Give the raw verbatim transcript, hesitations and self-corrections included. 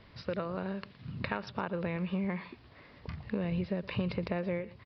This little uh, cow spotted lamb here, who uh, he's a painted desert.